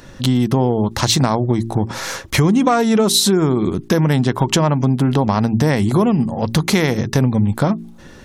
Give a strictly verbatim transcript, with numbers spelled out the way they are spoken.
기도 다시 나오고 있고 변이 바이러스 때문에 이제 걱정하는 분들도 많은데 이거는 어떻게 되는 겁니까?